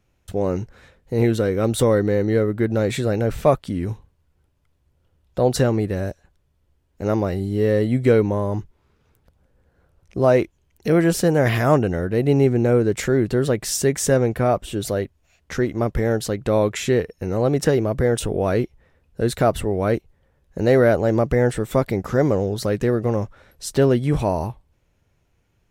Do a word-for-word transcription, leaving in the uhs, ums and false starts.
one. And he was like, I'm sorry, ma'am, you have a good night. She's like, no, fuck you. Don't tell me that. And I'm like, yeah, you go, Mom. Like, they were just sitting there hounding her. They didn't even know the truth. There's like six, seven cops just like treating my parents like dog shit. And now let me tell you, my parents were white. Those cops were white. And they were acting like my parents were fucking criminals. Like they were going to steal a U-Haul.